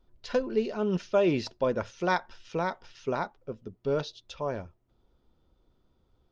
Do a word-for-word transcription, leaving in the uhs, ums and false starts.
totally unfazed by the flap, flap, flap of the burst tire.